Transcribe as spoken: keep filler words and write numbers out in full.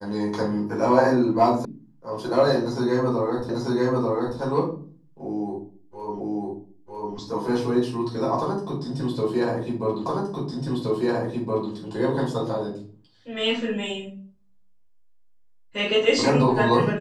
يعني كان الأوائل بعد، أو مش الأوائل، الناس اللي جايبة درجات الناس اللي جايبة درجات حلوة و... و... ومستوفية شوية شروط كده. أعتقد كنت أنت مستوفياها أكيد برضو أعتقد كنت أنت مستوفياها أكيد برضو أنت كنت جايبة كام في ثالثة إعدادي؟ مية في المية. هي كانت ايه بجد الشروط بتاعت والله.